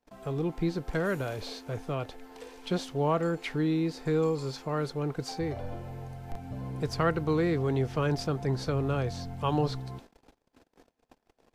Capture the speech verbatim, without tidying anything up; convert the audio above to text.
a little piece of paradise, I thought. Just water, trees, hills, as far as one could see. It's hard to believe when you find something so nice, almost